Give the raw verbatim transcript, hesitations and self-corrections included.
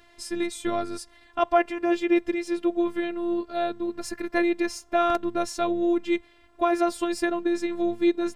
silenciosas a partir das diretrizes do governo, uh, do, da Secretaria de Estado da Saúde, quais ações serão desenvolvidas